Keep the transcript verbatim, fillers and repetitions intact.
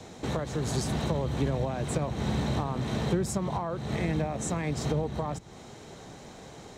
Pressure is just full of, you know what. So um, there's some art and uh, science to the whole process.